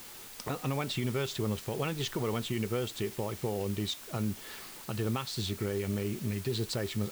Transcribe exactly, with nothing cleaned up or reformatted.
And I went to university when I was four. When I discovered I went to university at forty-four and, dis and I did a master's degree, and my, my dissertation was